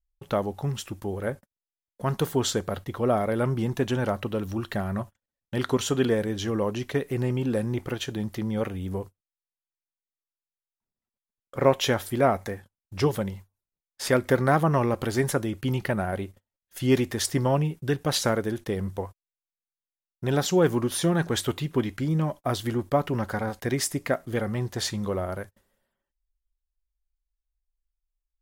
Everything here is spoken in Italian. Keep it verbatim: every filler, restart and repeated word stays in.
notavo con stupore quanto fosse particolare l'ambiente generato dal vulcano nel corso delle ere geologiche e nei millenni precedenti il mio arrivo. Rocce affilate, giovani, si alternavano alla presenza dei pini canari, fieri testimoni del passare del tempo. Nella sua evoluzione questo tipo di pino ha sviluppato una caratteristica veramente singolare.